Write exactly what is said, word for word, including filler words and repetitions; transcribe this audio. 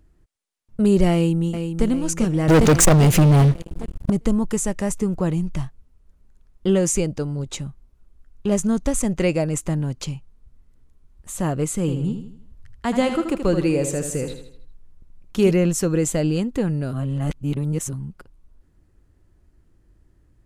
Mira, Amy, Amy tenemos que hablar de tu examen final. Me temo que sacaste un cuarenta. Lo siento mucho. Las notas se entregan esta noche. ¿Sabes, Amy? Hay algo que podrías hacer. ¿Quiere el sobresaliente o no?